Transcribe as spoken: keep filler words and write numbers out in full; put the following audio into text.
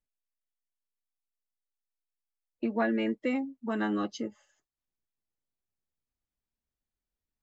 Igualmente, buenas noches.